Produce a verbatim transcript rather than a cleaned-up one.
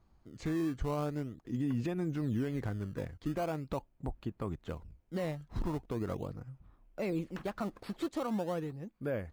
제일 좋아하는 이게 이제는 좀 유행이 갔는데 길다란 떡볶이 떡 있죠. 네. 후루룩 떡이라고 하나요? 네, 약간 국수처럼 먹어야 되는. 네.